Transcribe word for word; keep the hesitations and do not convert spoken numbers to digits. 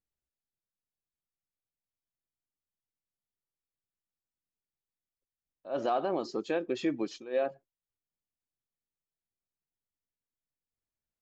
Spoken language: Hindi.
अ, ज्यादा मत सोचो यार, कुछ भी पूछ लो यार।